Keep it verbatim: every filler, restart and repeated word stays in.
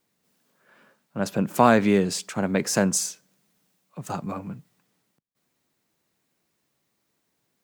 And I spent five years trying to make sense of that moment.